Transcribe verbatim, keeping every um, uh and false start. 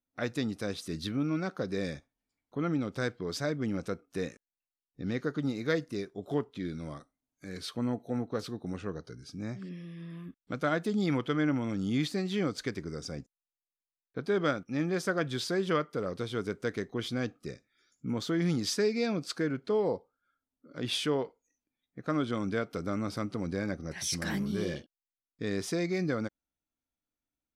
相手に対して自分の中で好みのタイプを細部にわたって明確に描いておこうっていうのは、えー、そこの項目はすごく面白かったですね。うーん。また相手に求めるものに優先順位をつけてください。例えば年齢差がじゅっさい以上あったら私は絶対結婚しないって、もうそういうふうに制限をつけると一生彼女の出会った旦那さんとも出会えなくなってしまうので、えー、制限ではなく